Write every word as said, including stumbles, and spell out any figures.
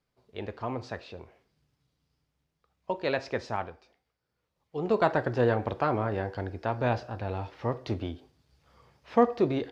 in the comment section. Oke, let's get started. Untuk kata kerja yang pertama yang akan kita bahas adalah verb to be. Verb to be